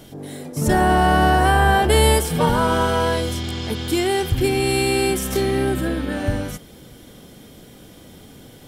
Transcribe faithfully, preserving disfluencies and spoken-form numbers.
Satisfies, I give peace to the rest.